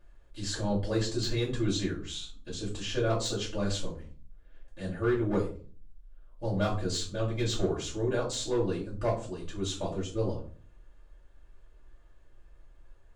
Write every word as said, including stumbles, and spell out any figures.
Giscon placed his hand to his ears, as if to shut out such blasphemy, and hurried away, while Malchus, mounting his horse, rode out slowly and thoughtfully to his father's villa.